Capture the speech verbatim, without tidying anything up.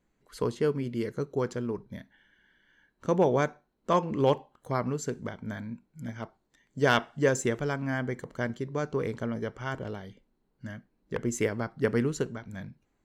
โซเชียลมีเดียก็กลัวจะหลุดเนี่ยเขาบอกว่าต้องลดความรู้สึกแบบนั้นนะครับอย่าอย่าเสียพลังงานไปกับการคิดว่าตัวเองกำลังจะพลาดอะไรนะอย่าไปเสียแบบอย่าไปรู้สึกแบบนั้น